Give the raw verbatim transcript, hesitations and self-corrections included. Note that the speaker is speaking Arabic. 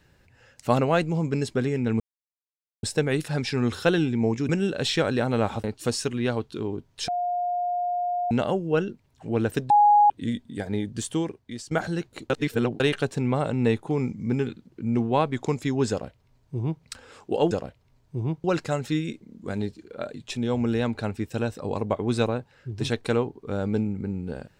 فأنا وايد مهم بالنسبة لي إن المستمع يفهم شنو الخلل اللي موجود. من الأشياء اللي أنا لاحظتها تفسر لي إياها وتش... إن أول ولا في يعني الدستور يسمح لك بطريقة ما إنه يكون من النواب يكون في وزراء وأوزراء. أول كان في يعني كان يوم من الأيام كان في ثلاث أو أربع وزراء تشكلوا من من